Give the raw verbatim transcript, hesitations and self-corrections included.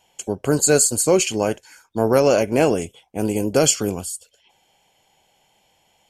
were princess and socialite Morella Agnelli and the industrialist.